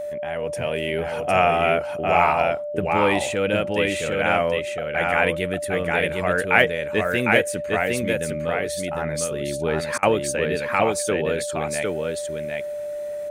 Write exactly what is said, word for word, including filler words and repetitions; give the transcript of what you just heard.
And I will tell you, will tell uh, you wow, uh, the wow. boys showed up. The boys they showed, showed out. They showed I out. I gotta give it to them. I gotta give it to them. I, the heart. thing that surprised thing me the surprised most, me the honestly, most, was how excited Acosta was to win that.